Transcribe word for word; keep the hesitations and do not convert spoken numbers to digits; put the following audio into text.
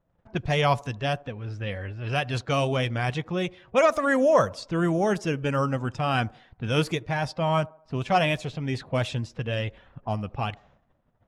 to pay off the debt that was there? Does that just go away magically? What about the rewards? The rewards that have been earned over time, do those get passed on? So we'll try to answer some of these questions today on the podcast.